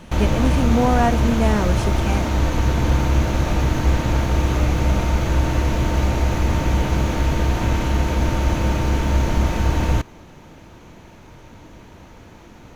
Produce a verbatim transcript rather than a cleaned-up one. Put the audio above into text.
Get anything more out of me now if you can.